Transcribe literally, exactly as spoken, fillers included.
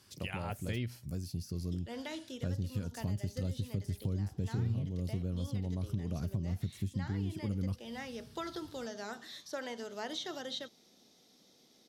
Ja, safe. Weiß ich nicht, so, so ein, weiß nicht, zwanzig, dreißig, vierzig Folgen Special haben oder so, werden wir es nochmal machen oder einfach mal für zwischendurch oder wir machen.